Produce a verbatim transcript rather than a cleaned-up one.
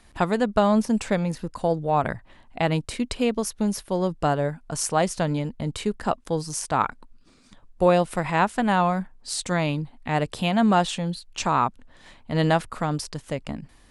Cover the bones and trimmings with cold water, adding two tablespoons full of butter, a sliced onion, and two cupfuls of stock. Boil for half an hour, strain, add a can of mushrooms, chopped, and enough crumbs to thicken.